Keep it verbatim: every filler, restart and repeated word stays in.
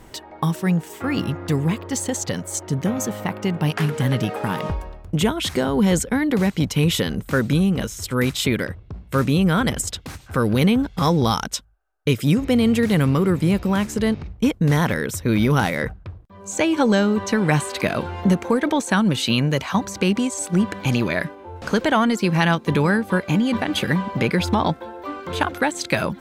offering free, direct assistance to those affected by identity crime. Josh Go has earned a reputation for being a straight shooter, for being honest, for winning a lot. If you've been injured in a motor vehicle accident, it matters who you hire. Say hello to RestGo, the portable sound machine that helps babies sleep anywhere. Clip it on as you head out the door for any adventure, big or small. Shop RestGo.